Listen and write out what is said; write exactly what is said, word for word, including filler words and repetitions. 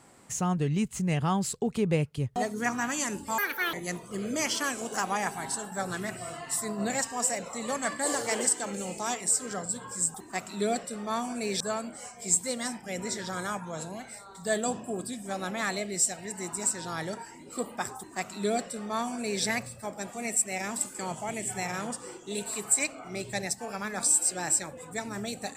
de l'itinérance au Québec. Le gouvernement, il y a une part, il y a un méchant gros travail à faire avec ça, le gouvernement. C'est une responsabilité. Là, on a plein d'organismes communautaires ici aujourd'hui qui se... Fait que là, tout le monde, les jeunes, qui se démènent pour aider ces gens-là en besoin. Puis de l'autre côté, le gouvernement enlève les services dédiés à ces gens-là, coupe partout. Fait que là, tout le monde, les gens qui ne comprennent pas l'itinérance ou qui ont peur de l'itinérance, les critiquent, mais ils ne connaissent pas vraiment leur situation. Puis le gouvernement est